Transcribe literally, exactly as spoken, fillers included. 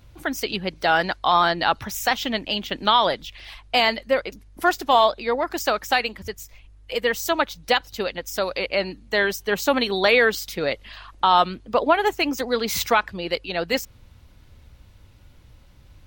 conference that you had done on uh, procession and ancient knowledge. And there, first of all, your work is so exciting because it's there's so much depth to it, and it's so and there's there's so many layers to it. Um, but one of the things that really struck me that you know this